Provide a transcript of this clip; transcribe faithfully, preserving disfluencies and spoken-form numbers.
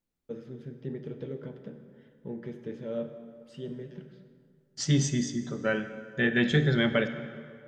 Entonces un centímetro te lo capta, aunque estés a cien metros. Sí, sí, sí, total. De, de hecho, es que eso me parece.